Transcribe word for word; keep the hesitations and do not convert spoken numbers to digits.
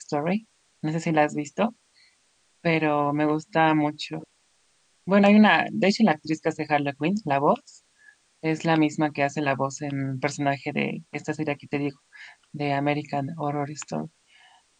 Story. No sé si la has visto, pero me gusta mucho. Bueno, hay una, de hecho, la actriz que hace Harley Quinn, la voz, es la misma que hace la voz en el personaje de esta serie que te digo, de American Horror Story.